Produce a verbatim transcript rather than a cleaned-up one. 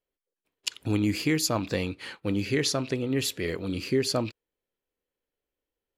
when you hear something, when you hear something in your spirit, when you hear something